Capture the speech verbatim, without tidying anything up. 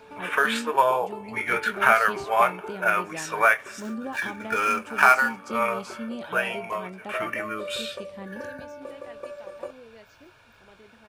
First of all, we go to pattern one, uh, we select to the pattern uh, playing mode, Fruity Loops.